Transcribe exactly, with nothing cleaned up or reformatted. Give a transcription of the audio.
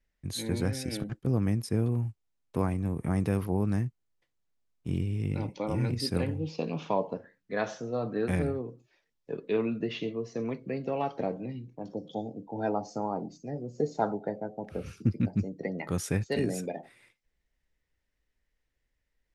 dos exercícios, Hum, mas pelo menos eu tô indo, eu ainda vou, né? não, E, e pelo é menos o isso, treino eu, você não falta. Graças a Deus é, eu, eu, eu deixei você muito bem idolatrado, né? Então, com, com relação a isso, né? Você sabe o que é que acontece se ficar sem treinar. com Você certeza. lembra?